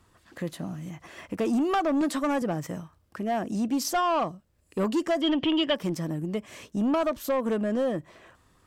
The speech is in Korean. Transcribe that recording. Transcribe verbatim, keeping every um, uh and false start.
그렇죠. 예. 그러니까 입맛 없는 척은 하지 마세요. 그냥 입이 써. 여기까지는 핑계가 괜찮아요. 근데 입맛 없어 그러면은